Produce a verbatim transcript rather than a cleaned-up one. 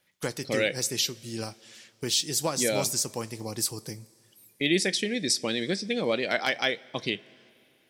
gratitude Correct. as they should be, la, which is what's yeah. most disappointing about this whole thing. It is extremely disappointing because you think about it, I, I, I okay,